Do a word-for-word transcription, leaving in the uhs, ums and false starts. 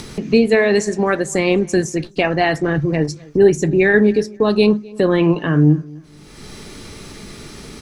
These are, this is more of the same. So this is a cat with asthma who has really severe mucus plugging, filling um,